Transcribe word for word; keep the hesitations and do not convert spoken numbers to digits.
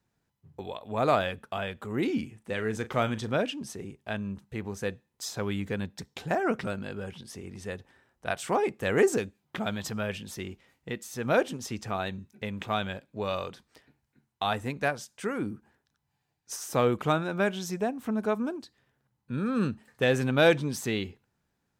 Well, I I agree. There is a climate emergency. And people said, so are you going to declare a climate emergency? And he said, that's right, there is a climate emergency. It's emergency time in climate world. I think that's true. So climate emergency then from the government? Hmm, there's an emergency.